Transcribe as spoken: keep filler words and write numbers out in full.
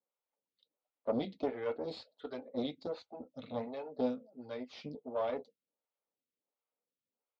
Damit gehört es zu den ältesten Rennen der Nationwide